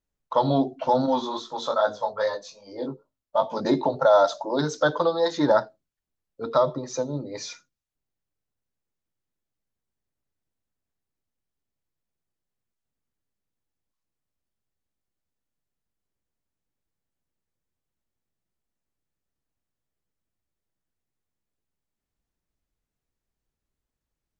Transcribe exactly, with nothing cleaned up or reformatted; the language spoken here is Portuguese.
Como, como os, os funcionários vão ganhar dinheiro para poder comprar as coisas para a economia girar. Eu estava pensando nisso.